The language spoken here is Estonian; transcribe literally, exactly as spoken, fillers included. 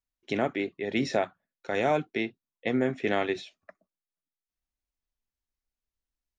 Kinabi ja Risa Kajalpi M M-finaalis.